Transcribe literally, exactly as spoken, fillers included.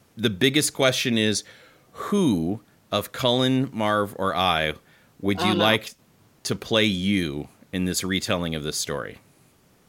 The biggest question is, who of Cullen, Marv, or I would you oh, no. like to play you in this retelling of this story?